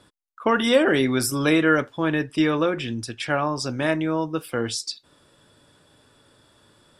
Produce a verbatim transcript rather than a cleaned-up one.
Cordieri was later appointed theologian to Charles Emmanuel the First.